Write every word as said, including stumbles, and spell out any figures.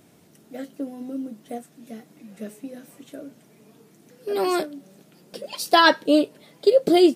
Y'all still remember Jeff, that Jeffy episode? You know what? Can you stop it? Can you please